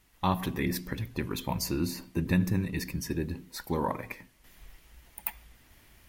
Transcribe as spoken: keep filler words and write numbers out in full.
After these protective responses, the dentin is considered sclerotic.